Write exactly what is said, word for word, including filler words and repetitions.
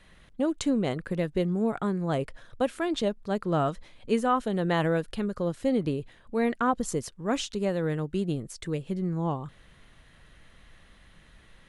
No two men could have been more unlike, but friendship, like love, is often a matter of chemical affinity, wherein opposites rush together in obedience to a hidden law.